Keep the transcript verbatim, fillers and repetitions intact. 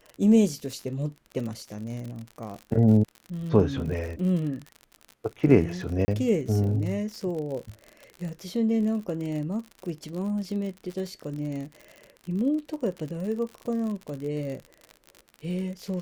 イメージとして持ってましたね、なんか。うん、うそうですよん、ね。うん。綺麗ですよね。ね。綺麗でうすよん。ね。そう。いや、私はね、なんかね、マック一番初めって確かね、妹がやっぱ大学かなんかで、えーそう